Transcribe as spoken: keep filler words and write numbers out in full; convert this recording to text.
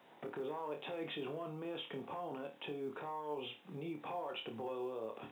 because all it takes is one missed component to cause new parts to blow up.